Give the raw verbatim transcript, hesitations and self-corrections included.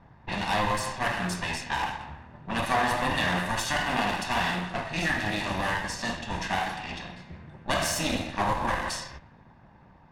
an iOS parking space app. When a car has been there for a certain amount of time, a pager duty alert is sent to a traffic agent. Let's see how it works.